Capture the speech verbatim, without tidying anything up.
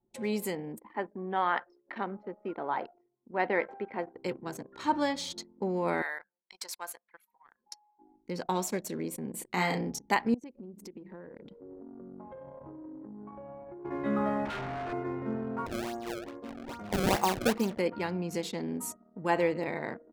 reasons has not come to see the light, whether it's because it wasn't published or it just wasn't performed. There's all sorts of reasons, and that music needs to be heard. I also think that young musicians, whether they're